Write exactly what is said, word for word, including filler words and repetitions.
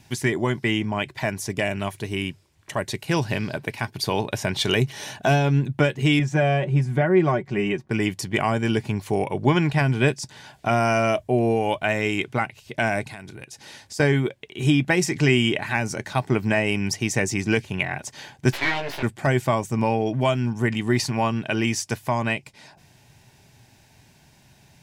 Obviously, it won't be Mike Pence again after he tried to kill him at the Capitol, essentially. Um, but he's uh, he's very likely, it's believed, to be either looking for a woman candidate uh, or a black uh, candidate. So he basically has a couple of names he says he's looking at. The Times sort of profiles them all. One really recent one, Elise Stefanik,